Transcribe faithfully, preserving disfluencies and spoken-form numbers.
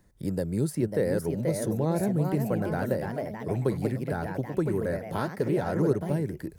இந்த மியூசியத்தை ரொம்ப சுமாரா மெயின்டைன் பண்ணதால ரொம்ப இருட்டா குப்பையோட பார்க்கவே அருவருப்பா இருக்கு.